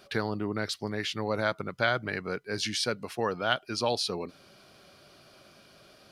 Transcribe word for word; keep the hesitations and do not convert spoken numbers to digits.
tail into an explanation of what happened to Padme. But as you said before, that is also an